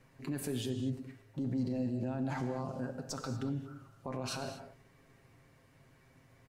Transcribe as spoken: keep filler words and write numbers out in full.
نفس جديد لبلادنا نحو التقدم والرخاء.